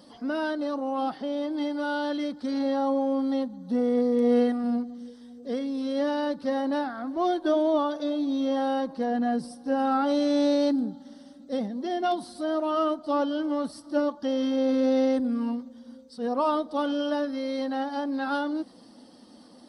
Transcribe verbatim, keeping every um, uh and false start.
الرحمن الرحيم مالك يوم الدين إياك نعبد وإياك نستعين اهدنا الصراط المستقيم صراط الذين أنعمت